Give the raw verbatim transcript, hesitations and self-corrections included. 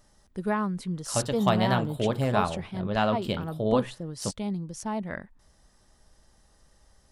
เขาจะคอยแนะนำโค้ดให้เราเวลาเราเขียนโค้ด